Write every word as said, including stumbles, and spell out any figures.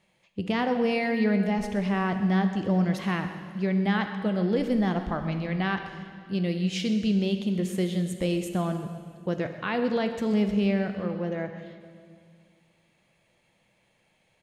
You gotta wear your investor hat, not the owner's hat. You're not gonna live in that apartment. You're not, you know, you shouldn't be making decisions based on whether I would like to live here or whether